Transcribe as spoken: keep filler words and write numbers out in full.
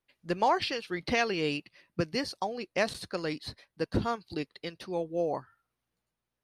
The Martians retaliate, but this only escalates the conflict into a war.